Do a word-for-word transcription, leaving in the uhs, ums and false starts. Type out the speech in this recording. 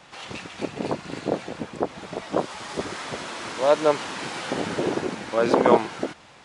Ладно, возьмем